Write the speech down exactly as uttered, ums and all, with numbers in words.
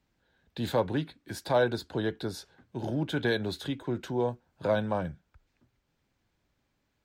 Die Fabrik ist Teil des Projektes Route der Industriekultur Rhein-Main.